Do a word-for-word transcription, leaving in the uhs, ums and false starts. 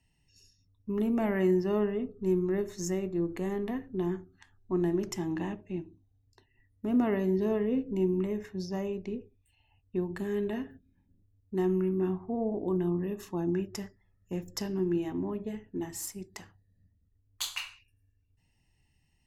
Mlima Rwenzori ni mrefu zaidi Uganda na una mita ngapi? Mlima Rwenzori ni mrefu zaidi Uganda na mlima huu una urefu wa mita elfu tano mia moja na sita.